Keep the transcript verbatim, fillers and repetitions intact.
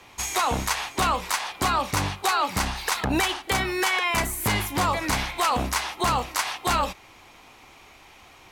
Whoa, whoa, whoa, whoa. Make them masses. Whoa, whoa, whoa, whoa.